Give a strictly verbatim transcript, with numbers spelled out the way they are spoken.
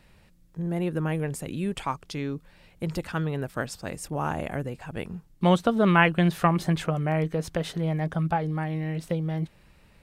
many of the migrants that you talk to into coming in the first place? Why are they coming? Most of the migrants from Central America, especially unaccompanied minors, they mentioned